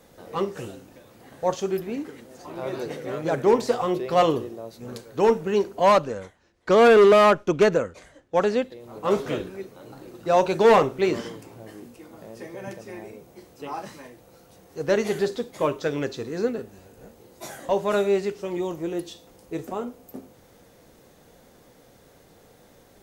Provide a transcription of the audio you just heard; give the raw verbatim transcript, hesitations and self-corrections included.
Uncle. What should it be? Yeah, don't say uncle. Don't bring a there. Ka and la together. What is it? Uncle. Yeah, okay, go on, please. Yeah, there is a district called Changanacheri, isn't it? How far away is it from your village, Irfan?